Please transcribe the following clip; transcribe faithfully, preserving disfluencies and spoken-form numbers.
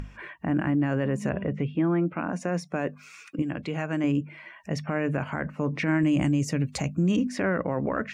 And I know that it's a it's a healing process, but, you know, do you have any, as part of the Heartful journey, any sort of techniques or, or workshops